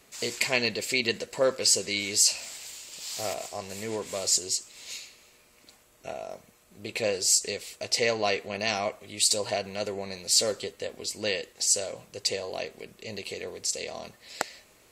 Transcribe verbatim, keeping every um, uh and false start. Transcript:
it kind of defeated the purpose of these uh, on the newer buses. Uh, because if a tail light went out, you still had another one in the circuit that was lit, so the tail light would indicator would stay on.